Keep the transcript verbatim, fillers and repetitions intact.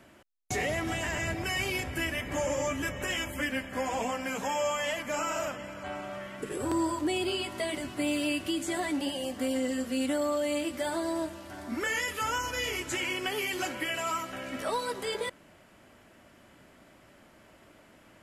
जे मैं नहीं तेरे कोल ते फिर कौन होएगा। रूह मेरी तड़पेगी जाने दिल भी रोएगा। मेरा भी जी नहीं लगना दो दिन